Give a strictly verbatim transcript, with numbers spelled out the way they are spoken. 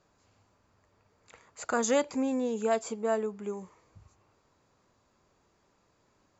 скажи отмени я тебя люблю